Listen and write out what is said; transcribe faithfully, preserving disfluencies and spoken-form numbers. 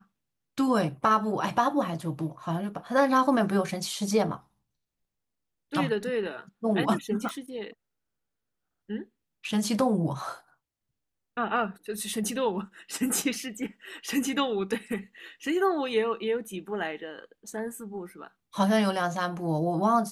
对，八部，哎，八部还是九部，好像就八，但是他后面不是有神奇世界嘛？哦，对的，对的。哎，动物，那神奇世界，嗯，神奇动物，啊啊，就是神奇动物、神奇世界、神奇动物，对，神奇动物也有也有几部来着，三四部是吧？好像有两三部，我忘记